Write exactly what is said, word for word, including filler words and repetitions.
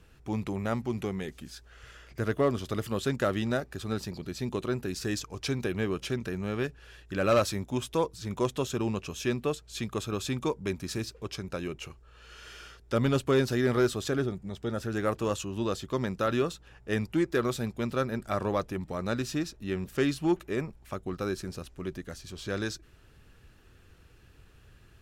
punto unam punto mx. Les recuerdo nuestros teléfonos en cabina, que son el cincuenta y cinco treinta y seis ochenta y nueve ochenta y nueve y la alada sin costo, sin costo cero uno ochocientos cinco cero cinco veintiséis ochenta y ocho. También nos pueden seguir en redes sociales, donde nos pueden hacer llegar todas sus dudas y comentarios. En Twitter nos encuentran en arroba Tiempo Análisis y en Facebook en Facultad de Ciencias Políticas y Sociales.